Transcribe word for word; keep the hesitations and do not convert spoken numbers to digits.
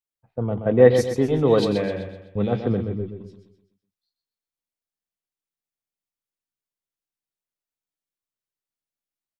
أحسن ما نخليها شيفتين ولا ونقسم الفلوس.